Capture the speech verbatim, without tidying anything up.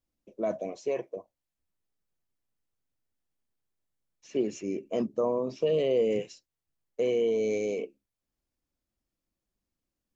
plátano, ¿cierto? Sí, sí. Entonces, eh,